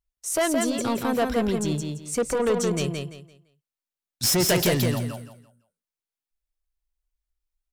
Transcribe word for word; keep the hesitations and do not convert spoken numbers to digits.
Samedi en fin d'après-midi, c'est pour le dîner. C'est à quel nom?